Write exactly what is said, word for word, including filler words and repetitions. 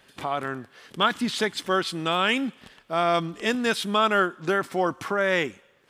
pattern. Matthew six, verse nine, um, in this manner, therefore, pray.